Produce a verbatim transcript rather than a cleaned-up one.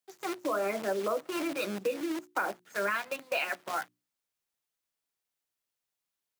Most employers are located in business parks surrounding the airport.